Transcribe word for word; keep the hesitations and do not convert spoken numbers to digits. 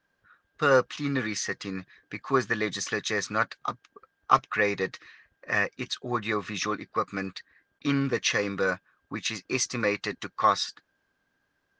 per plenary sitting because the legislature has not up, upgraded uh, its audio-visual equipment in the chamber, which is estimated to cost